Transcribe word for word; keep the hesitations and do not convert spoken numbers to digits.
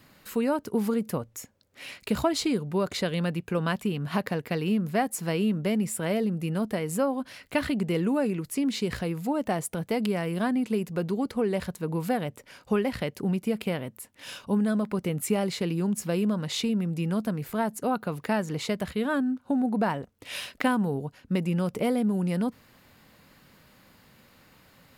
שותפויות ובריתות. ככל שירבו הקשרים הדיפלומטיים, הכלכליים והצבאיים בין ישראל למדינות האזור, כך יגדלו האילוצים שיחייבו את האסטרטגיה האיראנית להתבדרות הולכת וגוברת, הולכת ומתייקרת. אמנם הפוטנציאל של איום צבאי ממשי ממדינות המפרץ או הקווקז לשטח איראן הוא מוגבל. כאמור, מדינות אלה מעוניינות